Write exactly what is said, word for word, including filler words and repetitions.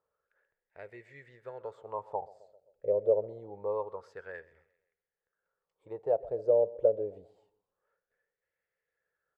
avait vu vivant dans son enfance et endormi ou mort dans ses rêves. Il était à présent plein de vie.